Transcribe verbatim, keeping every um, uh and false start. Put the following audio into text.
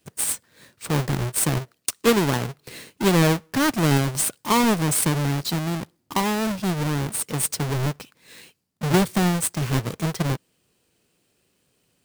for them. So anyway, you know, God loves all of us so much. I mean, all he wants is to walk with us, to have an intimate